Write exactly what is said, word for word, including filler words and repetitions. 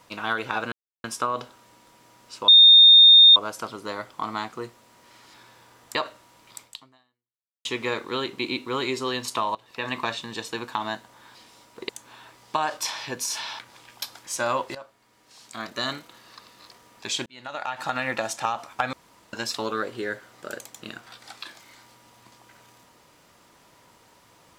I mean, I already have it installed, so all that stuff is there automatically. Yep. And then it should get really be really easily installed. If you have any questions, just leave a comment. But, yeah. but it's so yep. All right, then there should be another icon on your desktop. I'm in this folder right here, but yeah.